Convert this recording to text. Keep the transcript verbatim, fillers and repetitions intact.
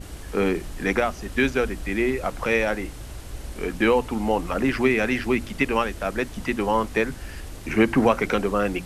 Euh, les gars, c'est deux heures de télé. Après, allez, euh, dehors tout le monde. Allez jouer, allez jouer. Quittez devant les tablettes, quittez devant un tel. Je ne vais plus voir quelqu'un devant un écran.